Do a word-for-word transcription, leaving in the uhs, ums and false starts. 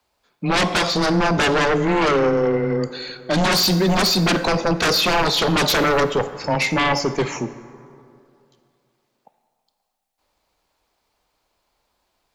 Moi, personnellement, d'avoir vu euh, une, aussi, une aussi belle confrontation sur match aller-retour. Franchement, c'était fou.